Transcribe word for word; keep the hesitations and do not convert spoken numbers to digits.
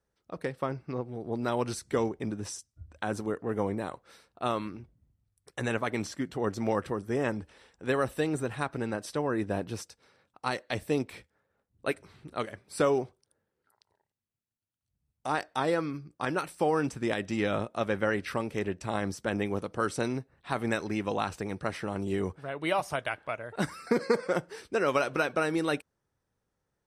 Okay, fine. Well, well now we'll just go into this as we're, we're going now. Um, and then if I can scoot towards more towards the end, there are things that happen in that story that just, I, I think, like, okay, so I, I am, I'm not foreign to the idea of a very truncated time spending with a person, having that leave a lasting impression on you. Right. We all saw Duck Butter. no, no, but, but, but I mean, like,